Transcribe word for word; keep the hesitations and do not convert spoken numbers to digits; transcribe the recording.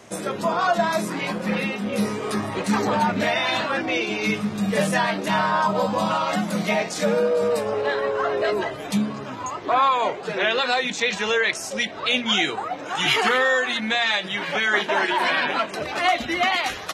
Of all I sleep in you, you are meant with me, cause I now won't forget you. Oh, and I love how you changed the lyrics, sleep in you. You dirty man, you very dirty man.